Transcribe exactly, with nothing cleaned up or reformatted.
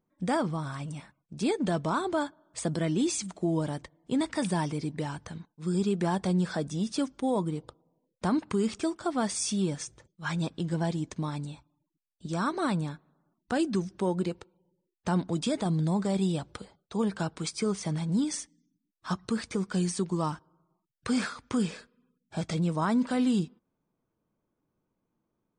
да Ваня. Дед да баба собрались в город и наказали ребятам: «Вы, ребята, не ходите в погреб, там пыхтелка вас съест». Ваня и говорит Мане: «Я, Маня, пойду в погреб. Там у деда много репы». Только опустился на низ, а пыхтелка из угла: «Пых, пых, это не Ванька ли?»